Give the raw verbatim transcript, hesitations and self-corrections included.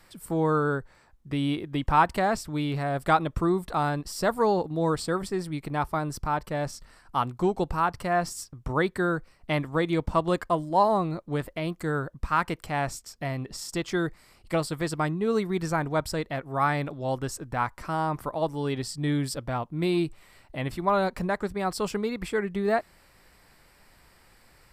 for the the podcast. We have gotten approved on several more services. You can now find this podcast on Google Podcasts, Breaker, and Radio Public, along with Anchor, Pocket Casts, and Stitcher. You can also visit my newly redesigned website at ryan waldis dot com for all the latest news about me. And if you want to connect with me on social media, be sure to do that.